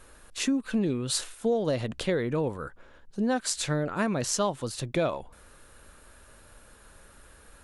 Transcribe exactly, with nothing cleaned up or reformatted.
Two canoes full they had carried over. The next turn I myself was to go.